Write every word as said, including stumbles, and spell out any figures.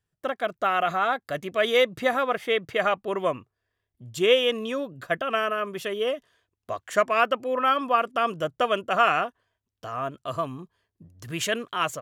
पत्रकर्तारः कतिपयेभ्यः वर्षेभ्यः पूर्वं जे एन् यू घटनानां विषये पक्षपातपूर्णां वार्तां दत्तवन्तः तान् अहं द्विषन् आसम्।